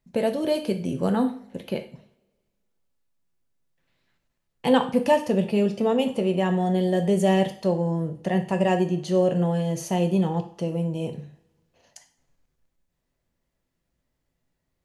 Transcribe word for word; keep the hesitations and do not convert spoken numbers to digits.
Temperature che dicono? Perché... Eh no, più che altro perché ultimamente viviamo nel deserto con trenta gradi di giorno e sei di notte, quindi